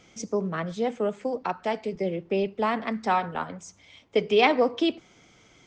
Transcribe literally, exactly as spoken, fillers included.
Principal Manager for a full update to the repair plan and timelines. The day I will keep